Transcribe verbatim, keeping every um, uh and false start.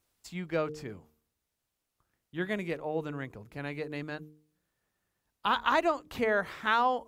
you go to, you're going to get old and wrinkled. Can I get an amen? I, I don't care how